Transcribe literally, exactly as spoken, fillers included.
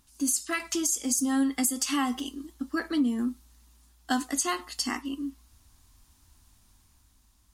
This practice is known as a tagging, a portmanteau of attack tagging.